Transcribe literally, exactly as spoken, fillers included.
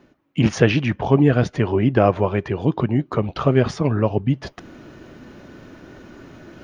Il s'agit du premier astéroïde à avoir été reconnu comme traversant l'orbite terrestre.